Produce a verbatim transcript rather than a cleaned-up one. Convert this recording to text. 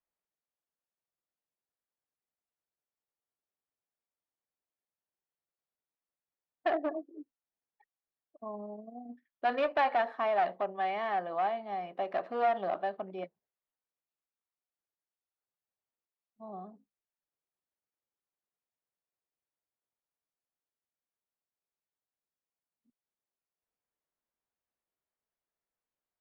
อ๋อแล้วนี่ไปกับใครหลายคนไหมอะหรือว่ายังไงไปกับเพื่อนหรือว่าไปคนเดียวอ๋อ